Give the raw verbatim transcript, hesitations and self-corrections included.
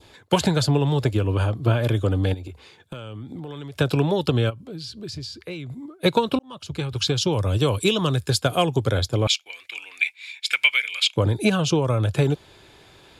Postin kanssa mulla on muutenkin ollut vähän, vähän erikoinen meininki. Ähm, mulla on nimittäin tullut muutamia, siis ei, eikö on tullut maksukehotuksia suoraan, joo. Ilman, että sitä alkuperäistä laskua on tullut, niin sitä paperilaskua, niin ihan suoraan, että hei nyt